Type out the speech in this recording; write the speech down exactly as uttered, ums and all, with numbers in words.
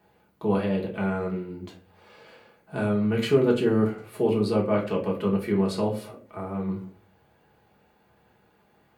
go ahead and um, make sure that your photos are backed up. I've done a few myself. Um,